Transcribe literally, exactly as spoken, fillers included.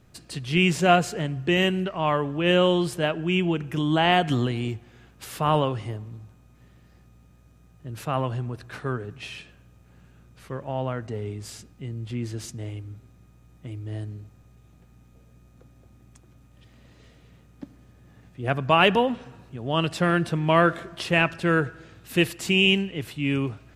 to Jesus and bend our wills that we would gladly follow him and follow him with courage for all our days. In Jesus' name, amen. If you have a Bible, you'll want to turn to Mark chapter fifteen. If you